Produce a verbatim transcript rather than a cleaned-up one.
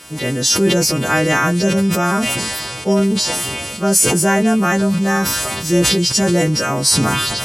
Dennis Schröders und all der anderen war und was seiner Meinung nach wirklich Talent ausmacht.